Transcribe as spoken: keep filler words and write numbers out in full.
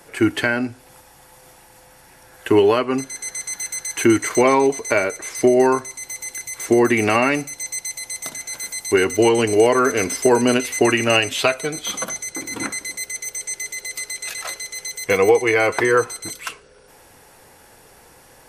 two ten, two eleven, two twelve at four forty-nine. We have boiling water in four minutes forty-nine seconds. And what we have here, oops,